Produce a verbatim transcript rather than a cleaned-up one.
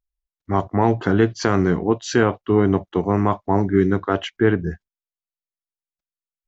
Макмал коллекцияны от сыяктуу ойноктогон макмал көйнөк ачып берди.